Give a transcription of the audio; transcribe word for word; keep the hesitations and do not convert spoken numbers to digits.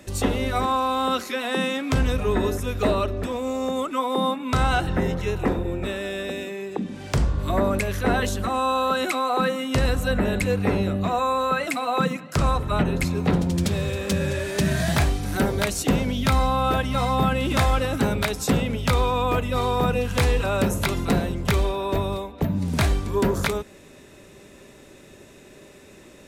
چی آخه من روزگار دونم محل گرونه حال خش های های یه زلل ری های های کافر چرونه همه چیم یار یار یار همه چیم یار یار غیر از تو فنگو